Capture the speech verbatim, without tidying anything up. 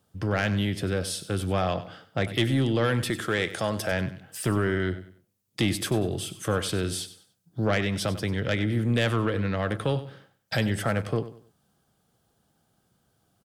brand new to this as well. Like if you learn to create content through these tools versus writing something, like if you've never written an article and you're trying to put